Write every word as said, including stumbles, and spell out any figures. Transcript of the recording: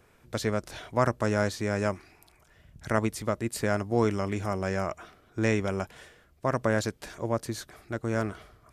pesivät varpajaisia ja ravitsivat itseään voilla, lihalla ja leivällä. Varpajaiset ovat siis näköjään